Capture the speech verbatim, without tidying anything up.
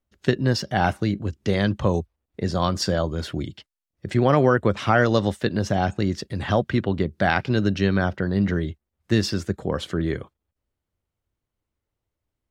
Fitness Athlete with Dan Pope is on sale this week. If you want to work with higher level fitness athletes and help people get back into the gym after an injury, this is the course for you.